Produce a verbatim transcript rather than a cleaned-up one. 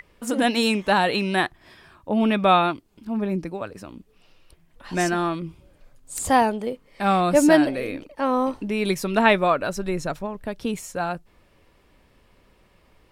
Så den är inte här inne. Och hon är bara, hon vill inte gå liksom. Men alltså, um, Sandy. Ja, ja Sandy. Men, ja. Det är liksom, det här är vardag. Alltså det är så här, folk har kissat.